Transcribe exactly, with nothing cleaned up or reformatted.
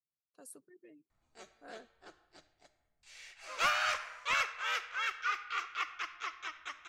Tá super bem. É.